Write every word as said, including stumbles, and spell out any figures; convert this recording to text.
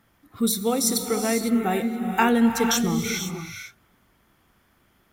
whose voice is provided by Alan Titchmarsh.